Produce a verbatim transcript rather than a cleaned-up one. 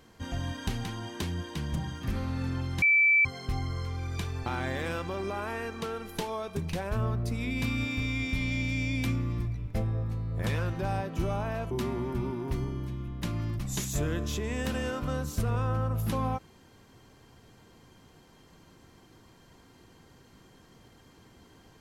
I am a lineman for the county, and I drive searching in the sun for